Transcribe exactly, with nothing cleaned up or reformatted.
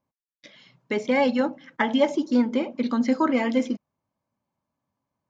Pese a ello, al día siguiente el Consejo Real decidió